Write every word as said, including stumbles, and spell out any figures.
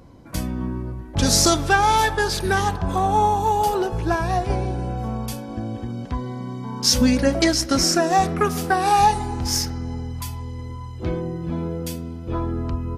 To survive is not all of life. Sweeter is the sacrifice.